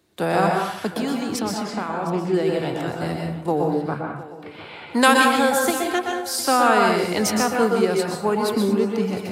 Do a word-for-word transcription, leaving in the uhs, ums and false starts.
døre, og givetvis også i farver, hvilket jeg ikke rigtig af, hvor det var. Når vi havde set det, så anskaffede vi os hurtigst muligt det her